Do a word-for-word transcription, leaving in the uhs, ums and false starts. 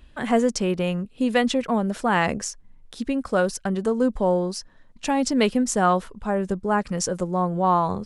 Not hesitating, he ventured on the flags, keeping close under the loopholes, trying to make himself part of the blackness of the long walls.